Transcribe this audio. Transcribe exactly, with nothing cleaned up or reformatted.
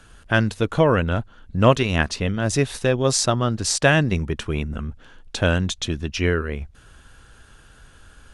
And the coroner, nodding at him as if there was some understanding between them, turned to the jury.